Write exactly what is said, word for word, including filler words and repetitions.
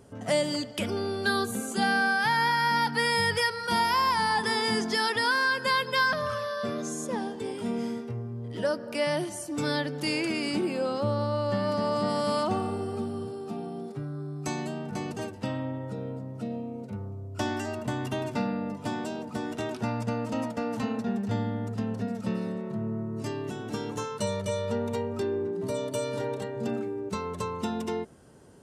El que no sabe de amar es llorona, no sabe lo que es martirio.